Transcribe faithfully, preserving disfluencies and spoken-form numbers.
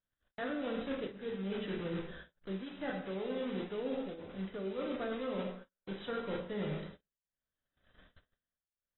Everyone took it good-naturedly, but he kept doling the doleful until little by little the circle thinned.